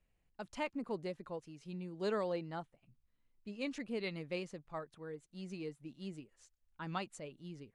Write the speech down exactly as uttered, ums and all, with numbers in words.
Of technical difficulties, he knew literally nothing. The intricate and evasive parts were as easy as the easiest. I might say easier.